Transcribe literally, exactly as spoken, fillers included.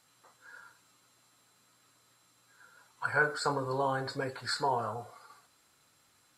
I hope some of the lines make you smile.